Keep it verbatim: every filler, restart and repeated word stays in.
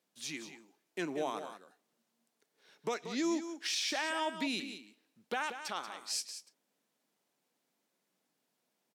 you in water. But you shall be baptized